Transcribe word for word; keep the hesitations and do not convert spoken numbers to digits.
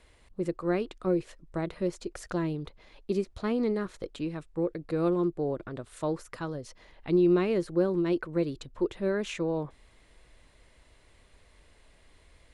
With a great oath, Bradhurst exclaimed, "It is plain enough that you have brought a girl on board under false colours, and you may as well make ready to put her ashore."